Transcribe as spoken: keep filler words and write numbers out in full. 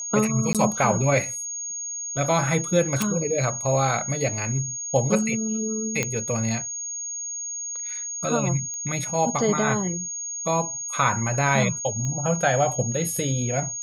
ไปอ๋ทำข้อสอบเก่าด้วค่ะยแล้วก็ให้เพื่อนมาช่วยด้วยค่ะครับเพราะว่าไม่อย่างนั้นผมอืก็ติดติดมอยู่ตัวเนี้ยก็เลค่ะยไม่ชอบเข้าใจได้มากๆก็ผ่านมาได้ผค่ะมเข้าใจว่าผมได้ ซี มั้ง